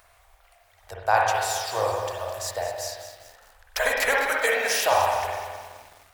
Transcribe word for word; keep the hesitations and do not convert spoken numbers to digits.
The badger strode up the steps. "Take him inside,"